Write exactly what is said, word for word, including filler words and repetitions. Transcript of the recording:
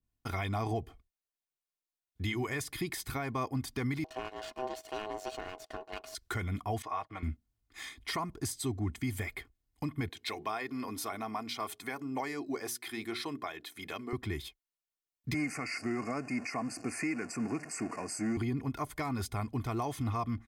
Rainer Rupp. Die U S-Kriegstreiber und der militärisch-industrielle Sicherheitskomplex können aufatmen. Trump ist so gut wie weg. Und mit Joe Biden und seiner Mannschaft werden neue U S-Kriege schon bald wieder möglich. Die Verschwörer, die Trumps Befehle zum Rückzug aus Syrien und Afghanistan unterlaufen haben,